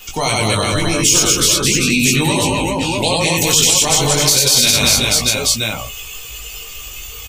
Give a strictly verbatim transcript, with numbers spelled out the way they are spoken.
Subscribe to our premium service, leave your own. Log in for subscriber access now. now.